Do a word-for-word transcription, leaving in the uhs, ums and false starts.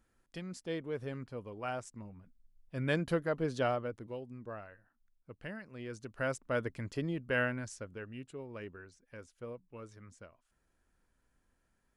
Tim stayed with him till the last moment, and then took up his job at the Golden Briar, apparently as depressed by the continued barrenness of their mutual labors as Philip was himself.